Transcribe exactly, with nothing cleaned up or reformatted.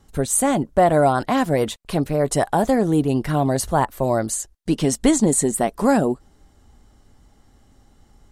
percent better on average compared to other leading commerce platforms. Because businesses that grow